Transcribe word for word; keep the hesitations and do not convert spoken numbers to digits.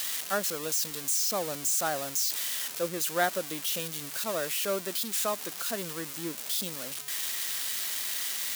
Arthur listened in sullen silence, though his rapidly changing color showed that he felt the cutting rebuke keenly.